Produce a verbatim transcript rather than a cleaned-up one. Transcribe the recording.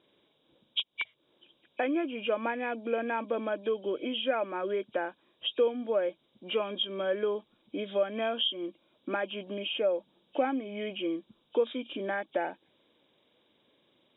Enye dzidzɔ manyagblɔ nam be medo go Israel Maweta, Stonebwoy, John Dumelo, Yvonne Nelson, Majid Michel, Kwame Eugene, Kofi Kinata,